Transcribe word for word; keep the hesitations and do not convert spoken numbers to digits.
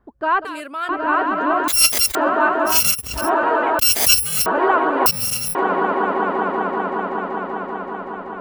काज निर्माण काज